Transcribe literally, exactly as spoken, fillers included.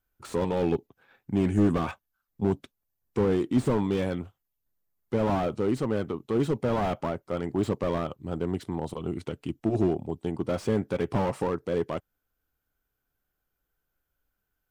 se on ollut niin hyvä, mutta toi ison miehen pelaaja, toi iso, miehen, toi iso pelaajapaikka, niin kuin iso pelaaja, mä en tiedä miksi mä osaan yhtäkkiä puhua, mutta niin kuin tää sentteri, power forward pelipaikka,